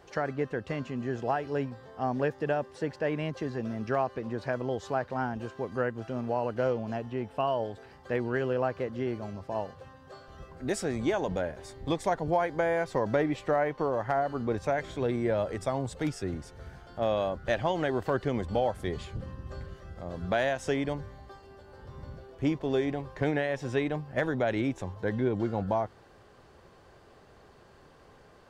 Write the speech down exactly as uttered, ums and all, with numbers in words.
Try to get their tension just lightly, um, lift it up six to eight inches and then drop it and just have a little slack line, just what Greg was doing a while ago. When that jig falls, they really like that jig on the fall. This is a yellow bass. Looks like a white bass or a baby striper or a hybrid, but it's actually uh, its own species. Uh, at home, they refer to them as barfish. Uh, bass eat them, people eat them, coon asses eat them, everybody eats them. They're good. We're gonna box